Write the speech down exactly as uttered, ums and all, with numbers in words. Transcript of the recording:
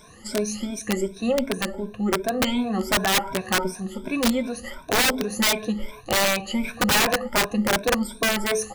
Questões físicas e químicas da cultura também não se adaptam e acabam sendo suprimidos. Outros, né, que é, tinham dificuldade com aquela temperatura, vamos supor, às vezes